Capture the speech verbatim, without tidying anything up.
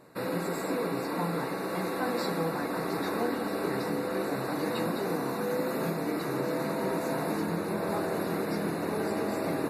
is a serious crime and punishable by up to twenty years in prison under Georgia law. Individuals are criticized and inconvenient to the postal state